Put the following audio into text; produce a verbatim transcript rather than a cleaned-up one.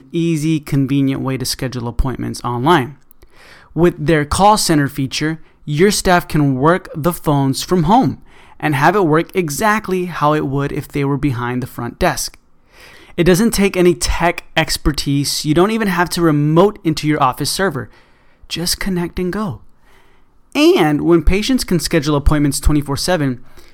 easy, convenient way to schedule appointments online. With their call center feature, your staff can work the phones from home and have it work exactly how it would if they were behind the front desk. It doesn't take any tech expertise. You don't even have to remote into your office server. Just connect and go. And when patients can schedule appointments twenty-four seven,